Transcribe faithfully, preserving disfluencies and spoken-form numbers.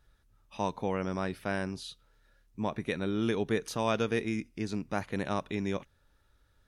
hardcore M M A fans might be getting a little bit tired of it. He isn't backing it up in the